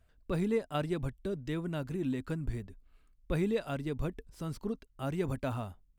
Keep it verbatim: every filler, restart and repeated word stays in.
पहिले आर्यभट्ट देवनागरी लेखनभेद पहिले आर्यभट संस्कृत आर्यभटः